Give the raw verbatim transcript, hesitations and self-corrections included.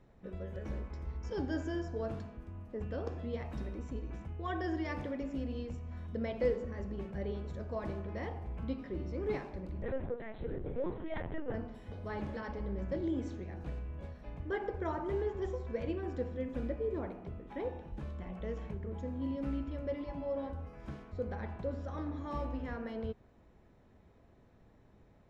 result. So this is what is the reactivity series. What is reactivity series? The metals has been arranged according to their decreasing reactivity. Potassium is the most reactive one, while platinum is the least reactive. But the problem is this is very much different from the periodic table, right? That is hydrogen, helium, lithium, beryllium, boron. So that to somehow we have many